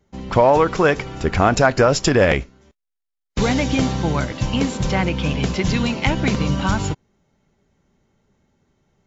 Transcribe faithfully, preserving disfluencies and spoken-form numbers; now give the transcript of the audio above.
Call or click to contact us today. Brennigan Ford is dedicated to doing everything possible.